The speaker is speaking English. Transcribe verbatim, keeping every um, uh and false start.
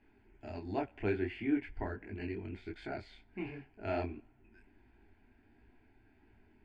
uh, luck plays a huge part in anyone's success. Mm-hmm. um,